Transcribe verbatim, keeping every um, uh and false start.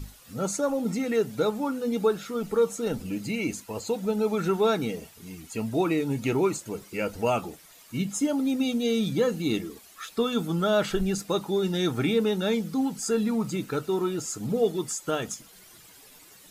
На самом деле, довольно небольшой процент людей способны на выживание, и тем более на геройство и отвагу. И тем не менее я верю, что и в наше неспокойное время найдутся люди, которые смогут стать